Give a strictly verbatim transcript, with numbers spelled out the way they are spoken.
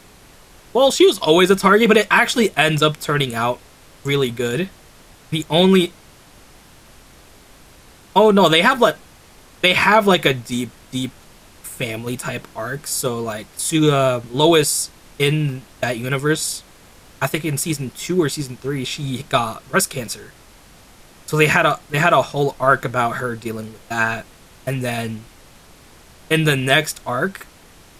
Well, she was always a target, but it actually ends up turning out really good. The only... Oh no, they have like... They have like a deep, deep family type arc. So like, to uh, Lois in that universe, I think in season two or season three, she got breast cancer. So they had a they had a whole arc about her dealing with that, and then in the next arc,